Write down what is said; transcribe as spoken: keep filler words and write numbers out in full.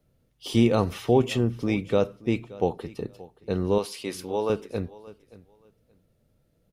He unfortunately got pickpocketed and lost his wallet and